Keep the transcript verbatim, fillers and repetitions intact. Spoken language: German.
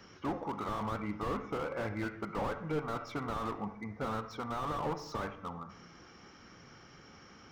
Doku-Drama Die Wölfe erhielt bedeutende nationale und internationale Auszeichnungen.